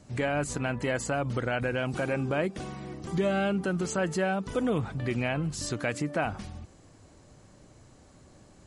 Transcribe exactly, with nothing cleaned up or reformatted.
Semoga senantiasa berada dalam keadaan baik dan tentu saja penuh dengan sukacita.